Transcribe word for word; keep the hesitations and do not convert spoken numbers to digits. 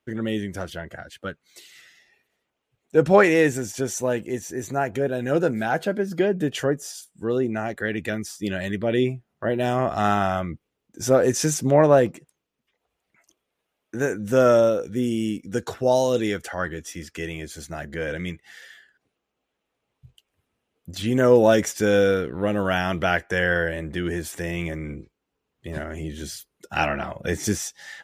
an amazing touchdown catch. But the point is, it's just like, it's it's not good. I know the matchup is good. Detroit's really not great against, you know, anybody right now. Um, so it's just more like the the the the quality of targets he's getting is just not good. I mean, Geno likes to run around back there and do his thing, and you know, he just, I don't know. It's just